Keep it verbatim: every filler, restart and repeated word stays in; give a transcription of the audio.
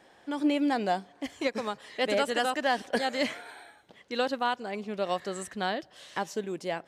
noch nebeneinander. Ja, guck mal. Wer hätte, Wer hätte das gedacht? Das gedacht? Ja, die, die Leute warten eigentlich nur darauf, dass es knallt. Absolut, ja.